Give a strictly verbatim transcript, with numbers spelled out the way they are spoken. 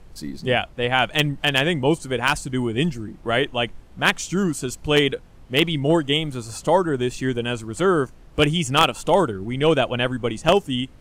season. Yeah, they have. And and I think most of it has to do with injury, right? Like, Max Strus has played maybe more games as a starter this year than as a reserve, but he's not a starter. We know that when everybody's healthy,